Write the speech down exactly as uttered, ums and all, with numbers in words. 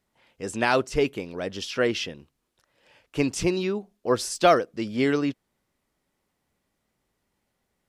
is now taking registration. Continue or start the yearly